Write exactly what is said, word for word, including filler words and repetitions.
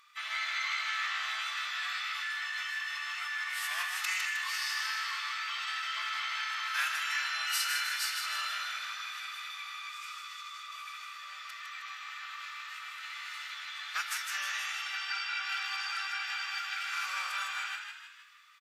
But today